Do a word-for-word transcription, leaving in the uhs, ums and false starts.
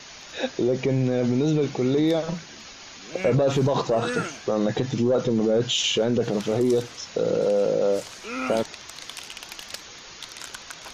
لكن بالنسبه للكليه بقى في ضغط اكتر، لانك انت دلوقتي ما بقتش عندك رفاهيه